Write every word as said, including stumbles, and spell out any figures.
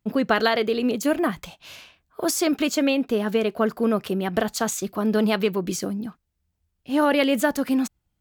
con cui parlare delle mie giornate, o semplicemente avere qualcuno che mi abbracciasse quando ne avevo bisogno. E ho realizzato che non